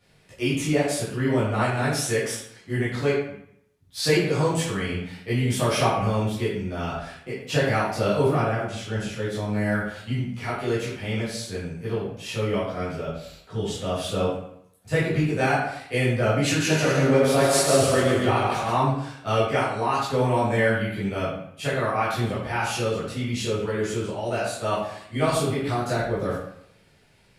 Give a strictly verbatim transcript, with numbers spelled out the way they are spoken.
A T X to three one nine nine six. You're going to click Save to Home Screen, and you can start shopping homes, getting uh, check out uh, overnight averages for interest rates on there. You can calculate your payments, and it'll show you all kinds of cool stuff. So take a peek at that, and uh, be sure to check out our new website, studs radio dot com. Uh, we've got lots going on there. You can uh, check out our iTunes, our past shows, our T V shows, radio shows, all that stuff. You can also get in contact with our